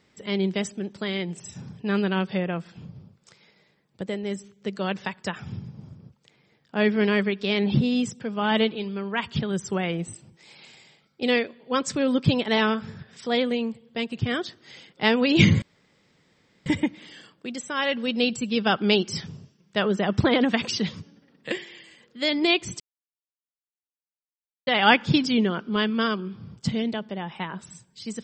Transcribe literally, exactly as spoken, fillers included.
and investment plans, none that I've heard of. But then there's the God factor. Over and over again, he's provided in miraculous ways. You know, once we were looking at our flailing bank account and we we decided we'd need to give up meat. That was our plan of action. The next day, I kid you not, my mum turned up at our house. She's a